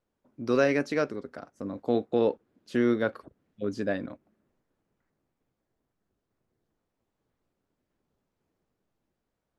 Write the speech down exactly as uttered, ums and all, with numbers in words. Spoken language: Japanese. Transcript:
土台が違うってことか。その高校、中学校時代の。